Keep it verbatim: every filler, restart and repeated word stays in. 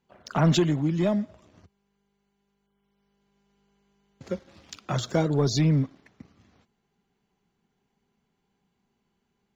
Angeli William, Asghar Wasim